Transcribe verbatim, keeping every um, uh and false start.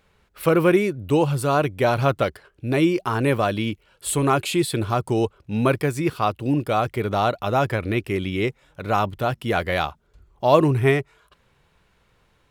فروری دو ہزار گیارہ تک نئی آنے والی سوناکشی سنہا کو مرکزی خاتون کا کردار ادا کرنے کے لیے رابطہ کیا گیا اور انہیں